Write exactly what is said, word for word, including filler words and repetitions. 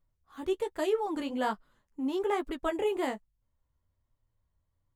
அடிக்க கை ஓங்குறீங்களா? நீங்களா இப்படி பண்றீங்க?